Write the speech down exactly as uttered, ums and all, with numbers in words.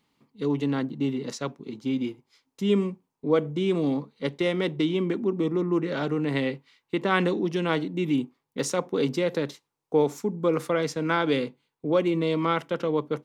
e ujunaji ɗiɗi e sappo e jeeɗiɗi. Tim waddimo e temedde yimɓe ɓurɓe lollude e aduna he hitande ujunaji ɗiɗi e sappo e jeetati ko football Faransa naɓe waɗi Neymar tatowo